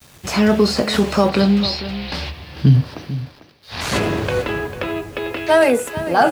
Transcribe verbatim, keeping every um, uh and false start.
Terrible sexual problems. Mm-hmm. Chloe's love.